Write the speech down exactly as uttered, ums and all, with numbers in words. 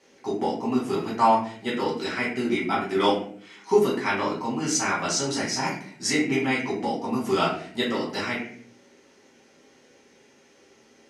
Cục bộ có mưa vừa mưa to, nhiệt độ từ hai mươi tư đến ba mươi tư độ. Khu vực Hà Nội có mưa rào và dông rải rác, riêng đêm nay cục bộ có mưa vừa, nhiệt độ từ hai